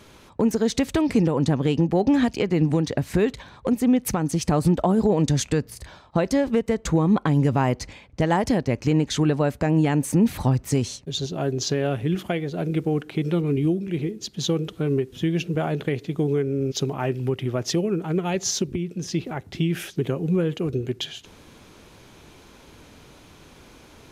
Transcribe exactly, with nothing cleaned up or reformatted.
Unsere Stiftung Kinder unterm Regenbogen hat ihr den Wunsch erfüllt und sie mit zwanzigtausend Euro unterstützt. Heute wird der Turm eingeweiht. Der Leiter der Klinikschule, Wolfgang Janssen, freut sich. Es ist ein sehr hilfreiches Angebot, Kindern und Jugendlichen insbesondere mit psychischen Beeinträchtigungen zum einen Motivation und Anreiz zu bieten, sich aktiv mit der Umwelt und mit